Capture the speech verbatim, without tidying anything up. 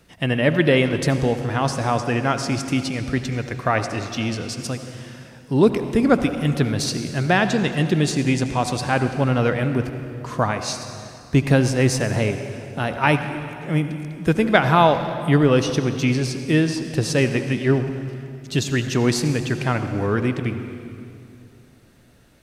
And then every day in the temple, from house to house, they did not cease teaching and preaching that the Christ is Jesus. It's like, look, think about the intimacy. Imagine the intimacy these apostles had with one another and with Christ, because they said, hey, I, I, I mean, to think about how your relationship with Jesus is, to say that, that you're just rejoicing that you're counted worthy to be